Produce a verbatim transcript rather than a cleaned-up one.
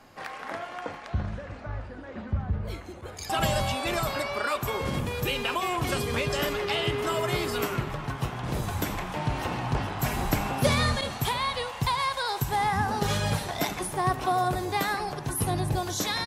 Zabieracie wideoklip roku. Linda Moon ze swym hitem Ain't No Reason. Tell me, have you ever felt like a star falling down, but the sun is gonna shine?